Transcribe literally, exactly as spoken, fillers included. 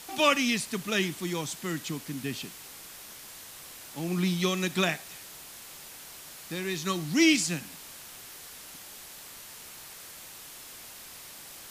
Nobody is to blame for your spiritual condition. Only your neglect. There is no reason